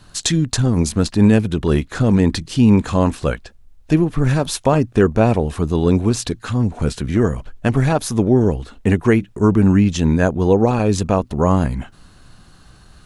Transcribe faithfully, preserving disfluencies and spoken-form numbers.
Two tongues must inevitably come into keen conflict. They will perhaps fight their battle for the linguistic conquest of Europe, and perhaps of the world, in a great urban region that will arise about the Rhine.